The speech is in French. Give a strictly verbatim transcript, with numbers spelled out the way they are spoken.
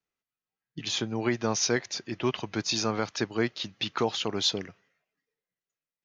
Il se nourrit d'insectes et d'autres petits invertébrés qu'il picore sur le sol.